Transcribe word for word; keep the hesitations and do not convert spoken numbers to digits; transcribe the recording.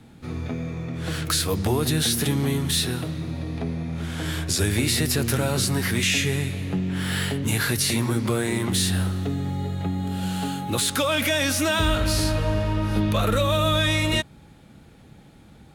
К свободе стремимся, зависеть от разных вещей не хотим и боимся. Но сколько из нас порой не